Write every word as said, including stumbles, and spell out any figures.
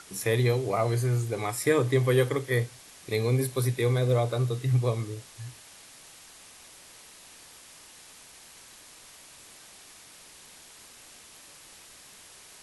¿En serio? Wow, eso es demasiado tiempo. Yo creo que ningún dispositivo me ha durado tanto tiempo a mí.